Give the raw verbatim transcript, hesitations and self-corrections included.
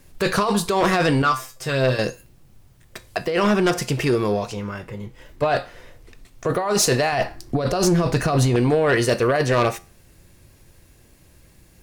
the Cubs don't have enough to... They don't have enough to compete with Milwaukee, in my opinion. But regardless of that, what doesn't help the Cubs even more is that the Reds are on a